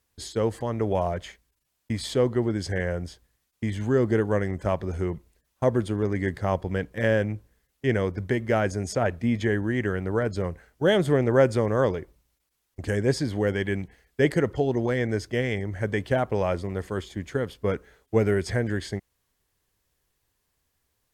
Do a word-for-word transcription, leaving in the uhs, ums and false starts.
So fun to watch. He's so good with his hands. He's real good at running the top of the hoop. Hubbard's a really good compliment. And, you know, the big guys inside, D J Reader in the red zone. Rams were in the red zone early. Okay, this is where they didn't, they could have pulled away in this game had they capitalized on their first two trips. But whether it's Hendrickson,